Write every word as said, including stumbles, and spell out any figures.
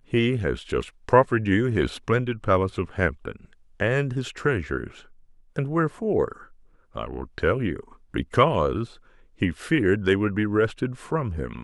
He has just proffered you his splendid palace of Hampton, and his treasures. And wherefore? I will tell you. Because he feared they would be wrested from him.